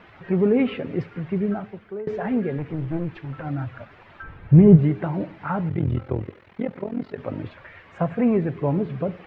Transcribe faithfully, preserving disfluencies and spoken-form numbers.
Tribulation, इस पृथ्वी में आपको क्लेश आएंगे, लेकिन मन छोटा ना कर। मैं जीता हूं, आप भी जीतोगे, ये प्रॉमिस है परमेश्वर। Suffering is a promise, but